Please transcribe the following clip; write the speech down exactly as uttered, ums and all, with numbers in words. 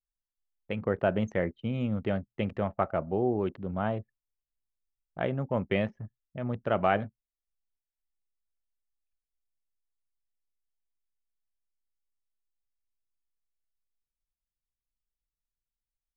Tem que cortar bem certinho, tem, uma- tem que ter uma faca boa e tudo mais. Aí não compensa, é muito trabalho.